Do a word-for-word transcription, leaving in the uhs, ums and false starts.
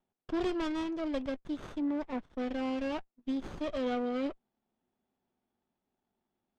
Pur rimanendo legatissimo a Ferrara, visse e lavorò